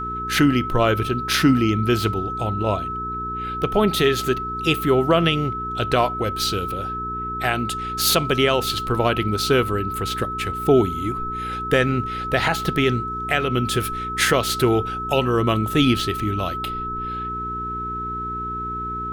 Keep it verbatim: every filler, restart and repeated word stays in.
truly private and truly invisible online. The point is that if you're running a dark web server and somebody else is providing the server infrastructure for you, then there has to be an element of trust or honour among thieves, if you like.